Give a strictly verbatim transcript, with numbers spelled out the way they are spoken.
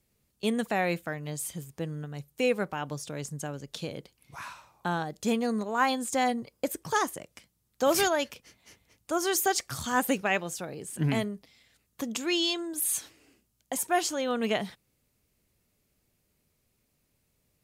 In the Fiery Furnace has been one of my favorite Bible stories since I was a kid. Wow. Uh, Daniel in the Lion's Den, it's a classic. Those are like, those are such classic Bible stories. Mm-hmm. And the dreams, especially when we get...